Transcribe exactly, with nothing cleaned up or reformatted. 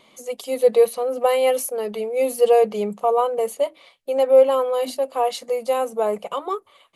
Siz iki yüz ödüyorsanız ben yarısını ödeyeyim, yüz lira ödeyeyim falan dese yine böyle anlayışla karşılayacağız belki ama